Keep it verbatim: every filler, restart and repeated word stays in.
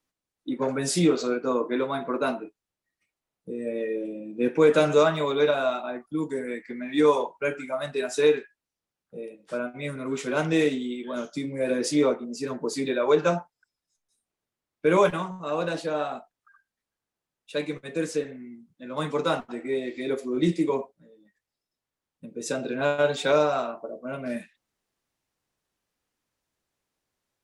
y convencido sobre todo, que es lo más importante. Eh, después de tantos años volver a, al club que, que me vio prácticamente nacer, eh, para mí es un orgullo grande y bueno, estoy muy agradecido a quienes hicieron posible la vuelta. Pero bueno, ahora ya, ya hay que meterse en, en lo más importante, que, que es lo futbolístico. Eh, empecé a entrenar ya para ponerme